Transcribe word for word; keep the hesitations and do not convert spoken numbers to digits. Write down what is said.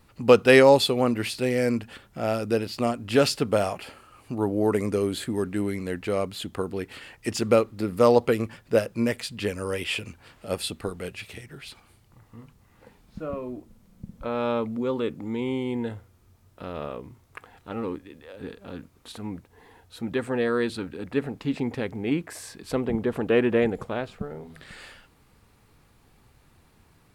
but they also understand uh, that it's not just about rewarding those who are doing their job superbly. It's about developing that next generation of superb educators. Mm-hmm. So uh, will it mean, um, I don't know, uh, some some different areas of uh, different teaching techniques, something different day to day in the classroom?